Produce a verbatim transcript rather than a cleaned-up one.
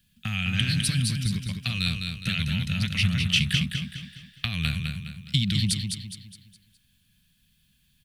ale... Dorzucając do tego ale, wiadomo, zapraszamy do odcinka, ale i dorzucając